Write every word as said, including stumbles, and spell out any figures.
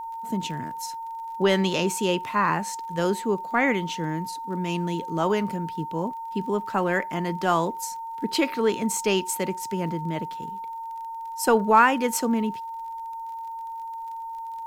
health insurance. When the A C A passed, those who acquired insurance were mainly low-income people, people of color, and adults, particularly in states that expanded Medicaid. So why did so many people